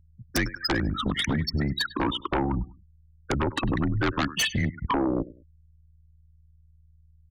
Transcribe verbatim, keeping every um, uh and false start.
big things, which leads me to postpone and ultimately never achieve the goal.